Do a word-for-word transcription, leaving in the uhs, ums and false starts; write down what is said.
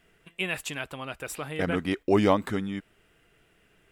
Én ezt csináltam a Tesla helyében. Emögé olyan könnyű